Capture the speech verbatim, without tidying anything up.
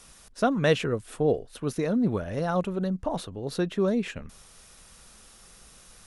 Some measure of force was the only way out of an impossible situation.